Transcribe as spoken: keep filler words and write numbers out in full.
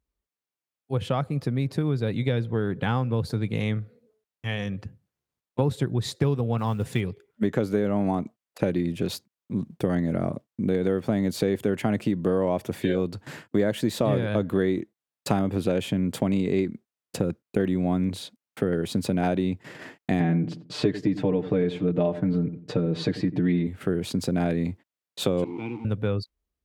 What's shocking to me too is that you guys were down most of the game, and Mostert was still the one on the field because they don't want Teddy just throwing it out. They they were playing it safe. They were trying to keep Burrow off the field. Yeah. We actually saw yeah. a great time of possession, twenty-eight to thirty-ones for Cincinnati, and sixty total plays for the Dolphins, and to sixty-three for Cincinnati. So and the Bills.